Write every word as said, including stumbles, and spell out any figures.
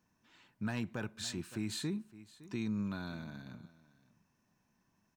να υπερψηφίσει την ε,